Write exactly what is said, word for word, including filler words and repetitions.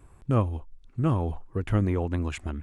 "No, no," returned the old Englishman.